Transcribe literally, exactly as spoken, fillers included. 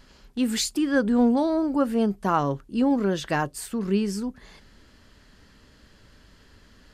e, vestida de um longo avental e um rasgado sorriso,